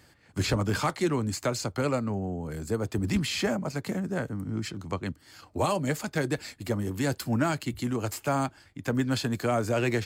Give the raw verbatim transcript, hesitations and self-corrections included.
ושהמדריכה כאילו ניסתה לספר לנו זה, ואתם יודעים שם, אז כן, יודע, הם היו של גברים. וואו, מאיפה אתה יודע? היא גם הביאה תמונה, כי כאילו רצתה, היא תמיד מה שנקרא, זה הרגע